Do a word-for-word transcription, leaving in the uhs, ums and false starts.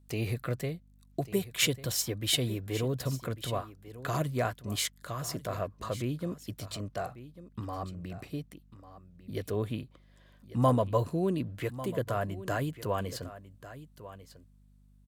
तेः कृते उपेक्षितस्य विषये विरोधं कृत्वा कार्यात् निष्कासितः भवेयम् इति चिन्ता मां बिभेति, यतो हि मम बहूनि व्यक्तिगतानि दायित्वानि सन्ति।